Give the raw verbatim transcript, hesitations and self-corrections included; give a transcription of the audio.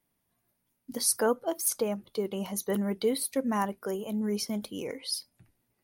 The scope of stamp duty has been reduced dramatically in recent years.